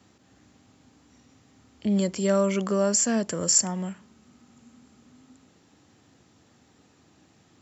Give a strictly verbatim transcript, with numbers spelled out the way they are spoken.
нет я уже голоса этого summer